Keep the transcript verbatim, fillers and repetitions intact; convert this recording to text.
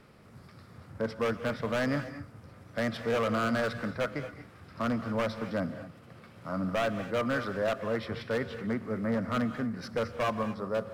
Pittsburgh, Pennsylvania. Paintsville and Inez, Kentucky. Huntington, West Virginia. I'm inviting the governors of the Appalachian states to meet with me in Huntington to discuss problems of that